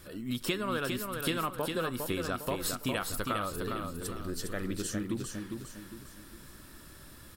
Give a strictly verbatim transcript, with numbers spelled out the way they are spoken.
Gli chiedono, della, chiedono, della, chiedono a Pop della difesa, Pop si tira, si tira, si tira, si tira, si tira, si tira, si tira, si tira, si tira, si tira,